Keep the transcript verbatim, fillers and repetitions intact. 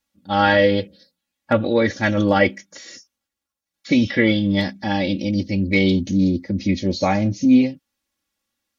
I have always kind of liked tinkering uh, in anything vaguely computer sciencey.